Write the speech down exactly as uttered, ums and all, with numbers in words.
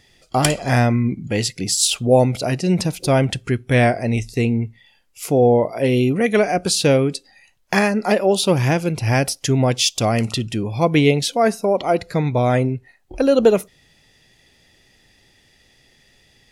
I am basically swamped. I didn't have time to prepare anything for a regular episode, and I also haven't had too much time to do hobbying, so I thought I'd combine a little bit of